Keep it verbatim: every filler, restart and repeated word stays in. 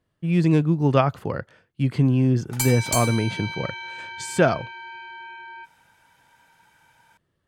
you're using a Google Doc for, you can use this automation for. So